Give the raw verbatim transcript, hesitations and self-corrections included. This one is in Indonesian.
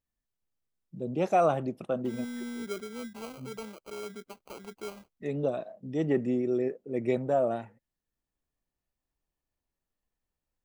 Dan dia kalah di pertandingan itu. Mmm, jadinya dia Hmm. udah nggak perlu dipakai gitu ya? Ya enggak, dia jadi le legenda lah.